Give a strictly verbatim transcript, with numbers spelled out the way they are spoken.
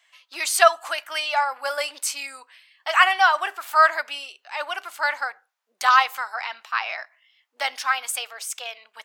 you so quickly are willing to, like, I don't know, I would have preferred her be, I would have preferred her die for her empire than trying to save her skin with